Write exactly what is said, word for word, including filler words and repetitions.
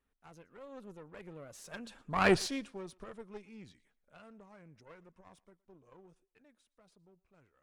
As it rose with a regular ascent, my seat was perfectly easy, and I enjoyed the prospect below with inexpressible pleasure.